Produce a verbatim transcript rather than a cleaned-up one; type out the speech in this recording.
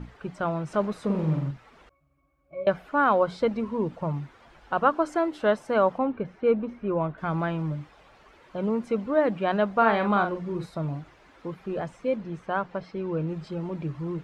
kita wɔn nsa bosom mu. Ɛyɛ fa a wɔhyɛ de huru kɔm. Abakɔsɛm kyerɛ sɛ ɔkɔm kɛseɛ bi sii wɔn kraman mu. Ɛno nti bere aduane baa ɛmaa no huru so no, ofiri aseɛ dii saa afahyɛ yi wɔ anigyeɛ mu de huru